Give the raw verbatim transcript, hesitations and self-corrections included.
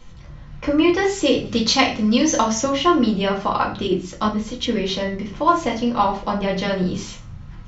Commuters said they checked the news or social media for updates on the situation before setting off on their journeys